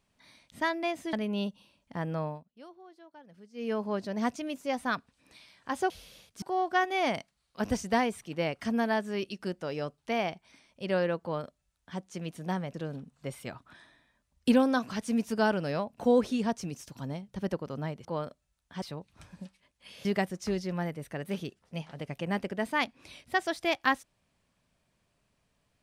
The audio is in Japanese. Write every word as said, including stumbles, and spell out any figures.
さんレースまでにあの養蜂場があるの、藤井養蜂場ね、蜂蜜屋さん、あそこがね私大好きで必ず行くと寄っていろいろこう蜂蜜舐めてるんですよ。いろんな蜂蜜があるのよ。コーヒー蜂蜜とかね、食べたことないです。こうはしょじゅうがつ中旬までですから、ぜひねお出かけになってください。さあそしてあ